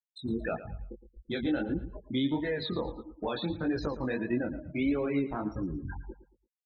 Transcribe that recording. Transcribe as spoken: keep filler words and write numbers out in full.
안녕하십니까. 여기는 미국의 수도 워싱턴에서 보내드리는 브이오에이 방송입니다.